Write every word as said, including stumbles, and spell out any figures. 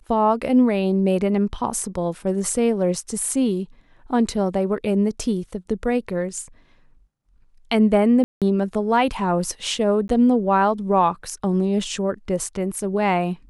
Fog and rain made it impossible for the sailors to see until they were in the teeth of the breakers, and then the beam of the lighthouse showed them the wild rocks only a short distance away.